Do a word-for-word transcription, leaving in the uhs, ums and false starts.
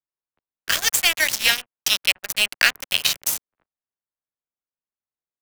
Alexander's young deacon was named Athanasius.